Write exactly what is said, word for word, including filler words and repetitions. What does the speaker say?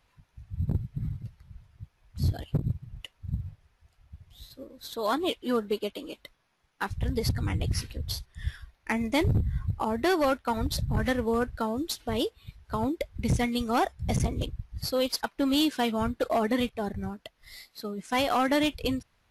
sorry so so on, you would be getting it after this command executes. And then order word counts, order word counts by count descending or ascending. So it's up to me if I want to order it or not. So if I order it in